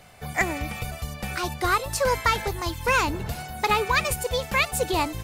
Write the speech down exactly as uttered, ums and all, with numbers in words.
Earth, I got into a fight with my friend, but I want us to be friends again.